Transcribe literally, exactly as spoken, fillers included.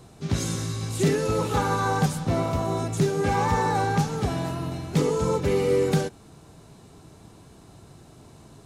Two hearts born to run. Who'll be